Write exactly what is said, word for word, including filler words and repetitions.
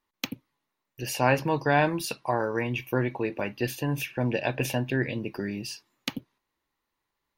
The seismograms are arranged vertically by distance from the epicenter in degrees.